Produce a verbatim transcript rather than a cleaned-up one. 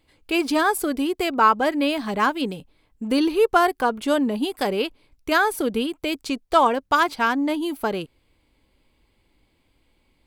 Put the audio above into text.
કે જ્યાં સુધી તે બાબરને હરાવીને દિલ્હી પર કબજો નહીં કરે ત્યાં સુધી તે ચિત્તોડ પાછા નહીં ફરે.